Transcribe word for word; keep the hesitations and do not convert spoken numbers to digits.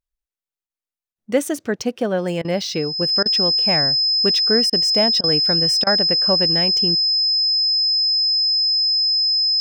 This is particularly an issue with virtual care, which grew substantially from the start of the COVID nineteen